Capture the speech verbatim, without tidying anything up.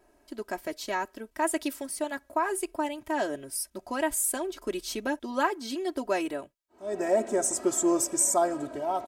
do Café Teatro, casa que funciona há quase quarenta anos, no coração de Curitiba, do ladinho do Guairão. A ideia é que essas pessoas que saiam do teatro